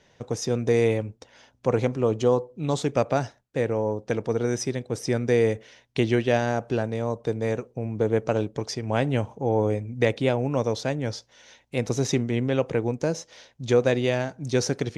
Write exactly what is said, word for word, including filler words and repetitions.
La cuestión de, por ejemplo, yo no soy papá, pero te lo podré decir en cuestión de que yo ya planeo tener un bebé para el próximo año o en- de aquí a uno o dos años. Entonces, si a mí me lo preguntas, yo daría, yo sacrificaría